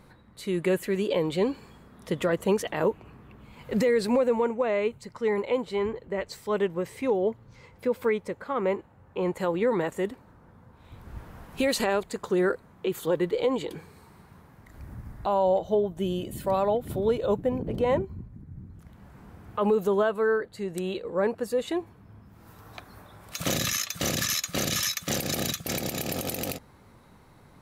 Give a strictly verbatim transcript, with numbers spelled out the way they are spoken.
to go through the engine to dry things out. There's more than one way to clear an engine that's flooded with fuel. Feel free to comment and tell your method. Here's how to clear a flooded engine. I'll hold the throttle fully open again. I'll move the lever to the run position.